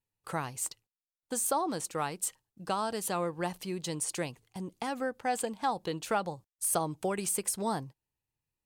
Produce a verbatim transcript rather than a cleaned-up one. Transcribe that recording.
Christ. The psalmist writes, God is our refuge and strength, an ever-present help in trouble. Psalm forty-six one.